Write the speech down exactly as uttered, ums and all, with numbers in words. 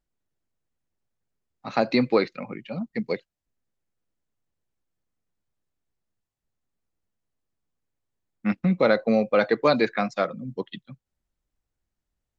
Ajá, tiempo extra, mejor dicho, ¿no? Tiempo extra. Ujú, para como para que puedan descansar, ¿no? Un poquito.